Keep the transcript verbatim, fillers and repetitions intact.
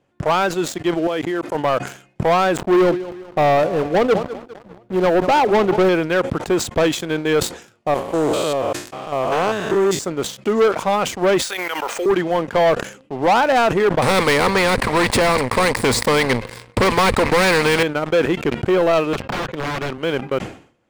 prizes to give away here from our prize wheel. Uh, and Wonder, you know, about Wonder Bread and their participation in this, uh, for uh, uh, and the Stuart Haas Racing number forty-one car right out here behind me. I mean, I can reach out and crank this thing and put Michael Brannon in it, and I bet he can peel out of this parking lot in a minute. But